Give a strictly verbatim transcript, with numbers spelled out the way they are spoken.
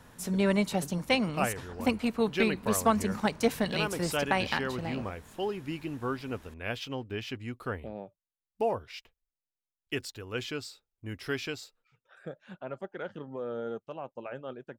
some new and interesting things. Hi, I think people will be responding here. quite differently to this debate, actually. I'm excited to share actually. with you my fully vegan version of the national dish of Ukraine, oh. borscht. It's delicious, nutritious. انا فاكر اخر ما طلع طلعنا لقيتك